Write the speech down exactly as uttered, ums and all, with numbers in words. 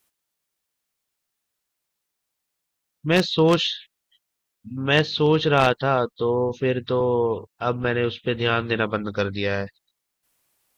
मैं सोच मैं सोच रहा था तो फिर तो अब मैंने उस पे ध्यान देना बंद कर दिया है।